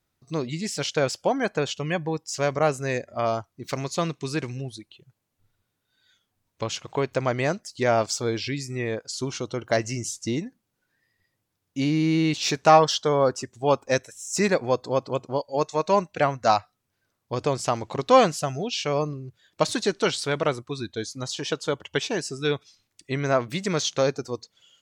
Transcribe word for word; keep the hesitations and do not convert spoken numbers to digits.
Ну, единственное, что я вспомнил, это что у меня был своеобразный а, информационный пузырь в музыке. Потому что в какой-то момент я в своей жизни слушал только один стиль и считал, что, типа, вот этот стиль, вот, вот, вот, вот, вот, вот он прям, да. Вот он самый крутой, он самый лучший, он... По сути, это тоже своеобразный пузырь. То есть насчет своего предпочтения создаю именно видимость, что этот вот